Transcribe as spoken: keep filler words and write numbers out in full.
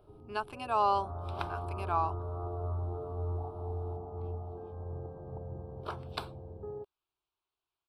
Nothing at all. Nothing at all.